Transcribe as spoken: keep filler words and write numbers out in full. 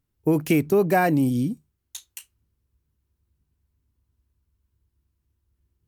Òkè tó ga nìyí.